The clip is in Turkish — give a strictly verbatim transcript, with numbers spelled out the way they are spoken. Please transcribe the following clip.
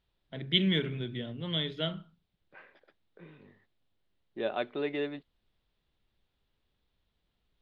Hani bilmiyorum da bir yandan, o yüzden. Ya aklına gelebilecek